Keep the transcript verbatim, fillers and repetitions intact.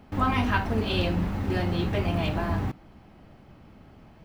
ว่าไงคะคุณเอมเดือนนี้เป็นยังไงบ้าง